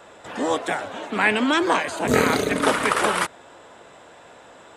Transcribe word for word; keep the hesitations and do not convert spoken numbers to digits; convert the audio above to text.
Mutter, meine Mama ist heute Abend im Publikum.